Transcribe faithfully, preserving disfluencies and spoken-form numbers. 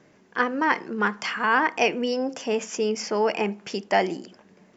Ahmad Mattar Edwin Tessensohn and Peter Lee